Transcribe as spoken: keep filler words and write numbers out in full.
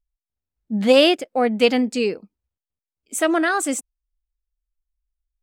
did or didn't do. Someone else is